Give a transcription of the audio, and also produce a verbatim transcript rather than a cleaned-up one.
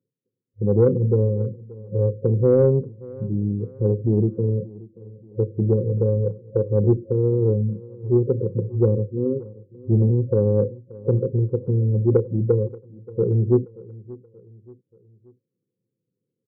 Kemudian ada uh, Tom Hanks di South Fury, terus juga ada Kevin Huston yang dia tempat bersejarahnya di mana saya tempat masuknya budak-budak ke Inggris